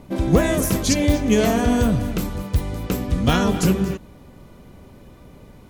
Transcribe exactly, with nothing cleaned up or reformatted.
West Virginia, mountain